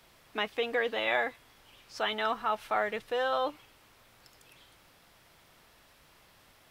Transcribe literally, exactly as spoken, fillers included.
my finger there so I know how far to fill.